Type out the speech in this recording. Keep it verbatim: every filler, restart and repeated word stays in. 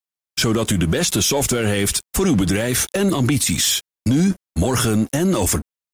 zodat u de beste software heeft voor uw bedrijf en ambities. Nu, morgen en over